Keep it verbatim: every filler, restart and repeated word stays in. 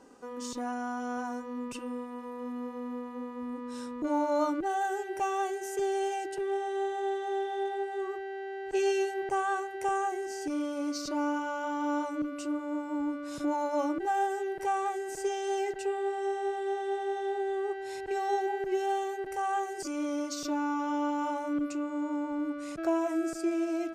上主，我们感谢主，应当感谢上主，我们感谢主，永远感谢上主，感谢